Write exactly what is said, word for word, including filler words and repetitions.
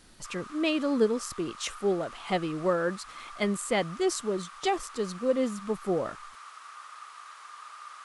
Master made a little speech full of heavy words and said this was just as good as before.